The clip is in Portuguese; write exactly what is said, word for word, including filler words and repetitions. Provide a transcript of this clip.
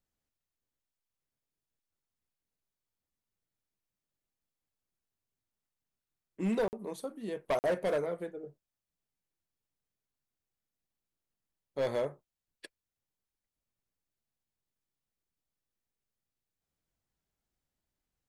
Não, não sabia. Pará e Paraná vem também. Aham.